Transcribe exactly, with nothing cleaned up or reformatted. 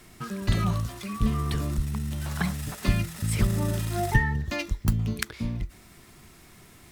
trois, deux, un, zéro.